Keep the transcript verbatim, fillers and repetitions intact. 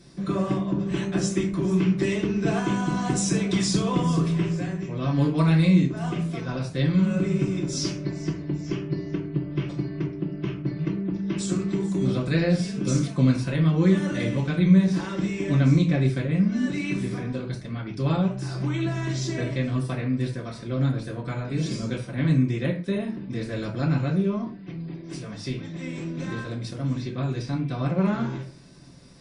Hola, molt bona nit. Què tal estem? Nosaltres doncs, començarem avui el Boca Ritmes una mica diferent, diferent del que estem habituats, perquè no el farem des de Barcelona, des de Boca Ràdio, sinó que el farem en directe des de la Plana Ràdio, sí, home, sí, des de l'emissora municipal de Santa Bàrbara.